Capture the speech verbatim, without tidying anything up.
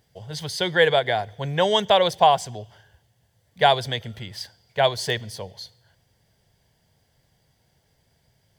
This was so great about God. When no one thought it was possible, God was making peace. God was saving souls.